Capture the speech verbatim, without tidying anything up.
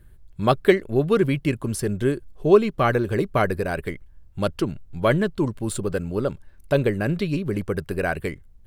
மக்கள் ஒவ்வொரு வீட்டிற்கும் சென்று ஹோலி பாடல்களைப் பாடுகிறார்கள் மற்றும் வண்ணத் தூள் பூசுவதன் மூலம் தங்கள் நன்றியை வெளிப்படுத்துகிறார்கள்.